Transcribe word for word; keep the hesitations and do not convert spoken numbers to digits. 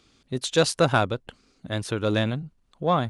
"It's just a habit," answered Olenin. "Why?"